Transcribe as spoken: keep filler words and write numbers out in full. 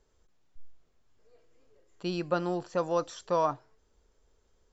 ты ебанулся вот что